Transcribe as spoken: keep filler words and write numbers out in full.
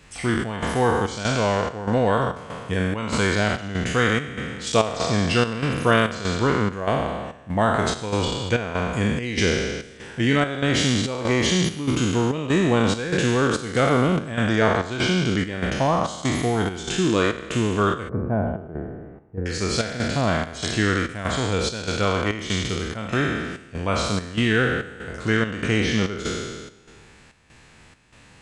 three point four percent or, or more in Wednesday's afternoon trading. Stocks in Germany, France, and Britain dropped. Markets closed down in Asia. A United Nations delegation flew to Burundi Wednesday to urge the government and the opposition to begin talks before it is too late to avert a catastrophe. It is the second time the Security Council has sent a delegation to the country in less than a year, a clear indication of its